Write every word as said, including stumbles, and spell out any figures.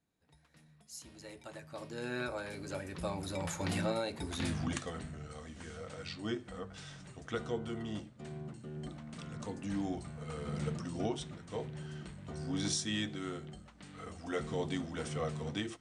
Si vous n'avez pas d'accordeur, euh, vous n'arrivez pas à vous en fournir un et que vous voulez quand même euh, arriver à, à jouer, hein. Donc la corde de mi, la corde du haut, euh, la plus grosse, d'accord. Donc vous essayez de euh, vous l'accorder ou vous la faire accorder.